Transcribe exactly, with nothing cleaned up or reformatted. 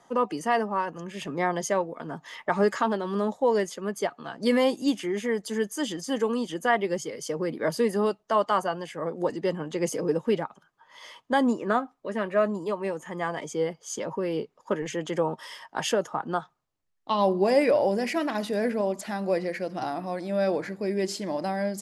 出到比赛的话，能是什么样的效果呢？然后就看看能不能获个什么奖啊？因为一直是就是自始至终一直在这个协协会里边，所以最后到大三的时候，我就变成这个协会的会长了。那你呢？我想知道你有没有参加哪些协会或者是这种啊社团呢？啊，我也有。我在上大学的时候参加过一些社团，然后因为我是会乐器嘛，我当时